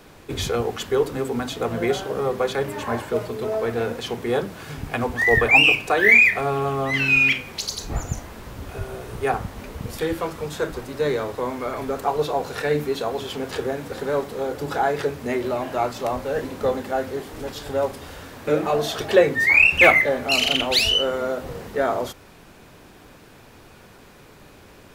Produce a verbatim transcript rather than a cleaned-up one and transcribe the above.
Iets uh, ook speelt en heel veel mensen daarmee bezig uh, bij zijn. Volgens mij speelt dat ook bij de S O P N en ook nog wel bij andere partijen. Um, uh, ja. Wat vind je van het concept, het idee al? Gewoon, uh, omdat alles al gegeven is, alles is met gewend, geweld uh, toegeëigend. Nederland, Duitsland, uh, ieder koninkrijk is met zijn geweld uh, alles geclaimd. Ja. En, en als, uh, ja, als